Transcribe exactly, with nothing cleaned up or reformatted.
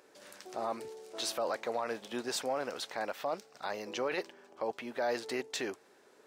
Um, just felt like I wanted to do this one, and it was kind of fun. I enjoyed it. Hope you guys did too.